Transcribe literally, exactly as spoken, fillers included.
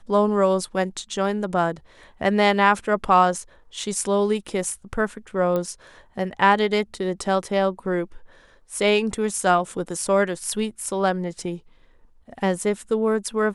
Lone Rose went to join the bud, and then, after a pause, she slowly kissed the perfect rose and added it to the telltale group, saying to herself with a sort of sweet solemnity, as if the words were